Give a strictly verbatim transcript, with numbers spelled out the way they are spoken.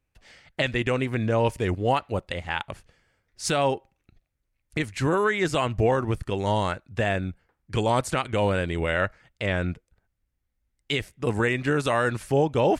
and they don't even know if they want what they have. So if Drury is on board with Gallant, then Gallant's not going anywhere. And if the Rangers are in full go